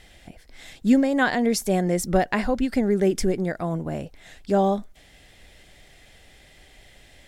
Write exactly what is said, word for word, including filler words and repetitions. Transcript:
You may not understand this, but I hope you can relate to it in your own way. Y'all,